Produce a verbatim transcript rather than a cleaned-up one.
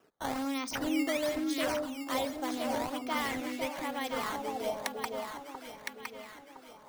una simbologia alfanumerica non detta variabile.